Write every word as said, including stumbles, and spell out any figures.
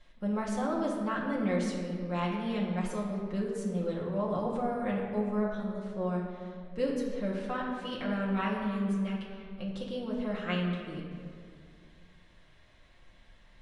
When Marcella was not in the nursery, Raggedy Ann wrestled with Boots and they would roll over and over upon the floor, Boots with her front feet around Raggedy Ann's neck and kicking with her hind feet.